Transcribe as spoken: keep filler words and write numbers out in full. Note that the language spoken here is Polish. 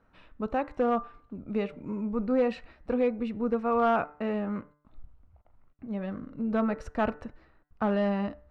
Bo tak to, wiesz, budujesz trochę jakbyś budowała, ym, nie wiem, domek z kart, ale